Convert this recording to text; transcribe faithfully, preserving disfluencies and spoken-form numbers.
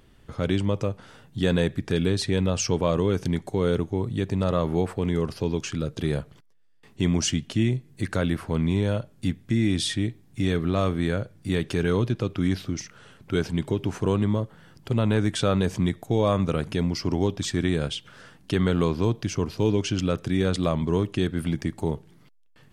χαρίσματα για να επιτελέσει ένα σοβαρό εθνικό έργο για την αραβόφωνη ορθόδοξη λατρεία. Η μουσική, η καλυφωνία, η ποίηση, η ευλάβεια, η ακεραιότητα του ήθους, το εθνικό του φρόνημα τον ανέδειξαν εθνικό άνδρα και μουσουργό της Συρίας και μελωδό της ορθόδοξης λατρείας λαμπρό και επιβλητικό.